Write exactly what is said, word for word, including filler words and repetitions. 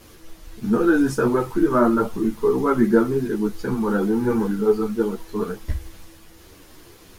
Intore zisabwa kwibanda ku bikorwa bigamije gukemura bimwe mu bibazo by'abaturage.